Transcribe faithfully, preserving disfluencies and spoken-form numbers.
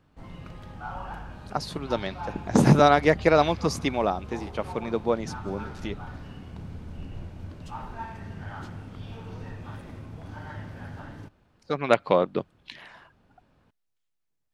Assolutamente, è stata una chiacchierata molto stimolante, sì, ci ha fornito buoni spunti. Sono d'accordo.